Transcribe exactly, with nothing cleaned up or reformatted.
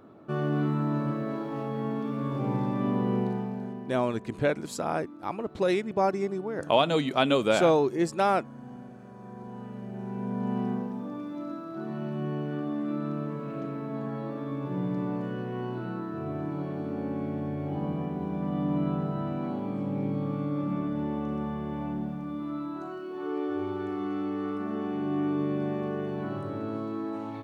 Now, on the competitive side, I'm going to play anybody anywhere. Oh, I know you. I know that. So it's not.